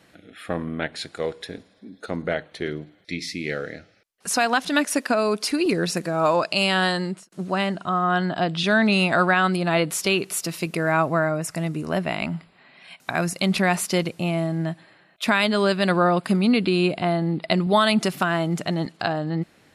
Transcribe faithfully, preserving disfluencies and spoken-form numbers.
from Mexico to come back to D C area? So I left Mexico two years ago and went on a journey around the United States to figure out where I was going to be living. I was interested in trying to live in a rural community and, and wanting to find an, an